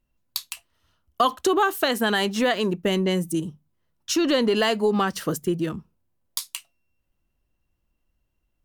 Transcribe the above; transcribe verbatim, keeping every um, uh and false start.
October first na Nigeria Independence Day. Children dey like go march for stadium.